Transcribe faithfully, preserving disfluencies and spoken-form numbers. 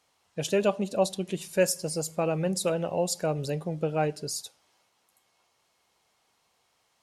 Er stellt auch nicht ausdrücklich fest, dass das Parlament zu einer Ausgabensenkung bereit ist.